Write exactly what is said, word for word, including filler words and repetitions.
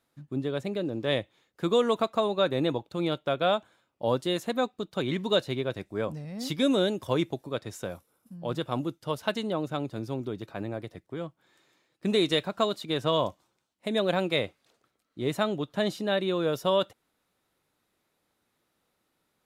문제가 생겼는데 그걸로 카카오가 내내 먹통이었다가 어제 새벽부터 일부가 재개가 됐고요. 네. 지금은 거의 복구가 됐어요. 음. 어제 밤부터 사진 영상 전송도 이제 가능하게 됐고요. 근데 이제 카카오 측에서 해명을 한 게 예상 못한 시나리오여서